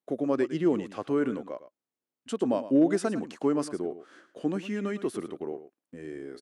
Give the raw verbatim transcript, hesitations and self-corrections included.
ここまで医療に例えるのか、ちょっとまあ大げさにも聞こえますけど、この比喩の意図するところ、えー、